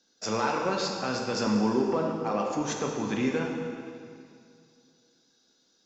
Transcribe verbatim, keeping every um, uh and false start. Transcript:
Les larves es desenvolupen a la fusta podrida